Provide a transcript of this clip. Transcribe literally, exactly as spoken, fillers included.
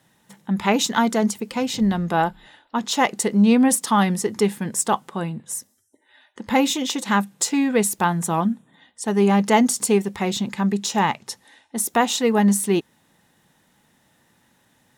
and patient identification number are checked at numerous times at different stop points. The patient should have two wristbands on, so the identity of the patient can be checked, especially when asleep.